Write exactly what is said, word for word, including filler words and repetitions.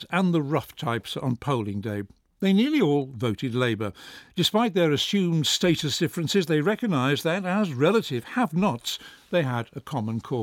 and the rough types on polling day. They nearly all voted Labour. Despite their assumed status differences, they recognised that, as relative have-nots, they had a common cause.